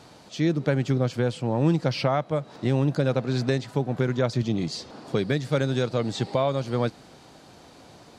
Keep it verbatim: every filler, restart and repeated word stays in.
partido permitiu que nós tivéssemos uma única chapa e um único candidato a presidente, que foi o companheiro de Assis Diniz. Foi bem diferente do diretório municipal, nós tivemos